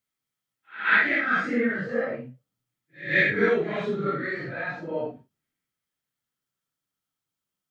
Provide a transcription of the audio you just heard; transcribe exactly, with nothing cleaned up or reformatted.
I cannot sit here and say that Bill Russell's the greatest basketball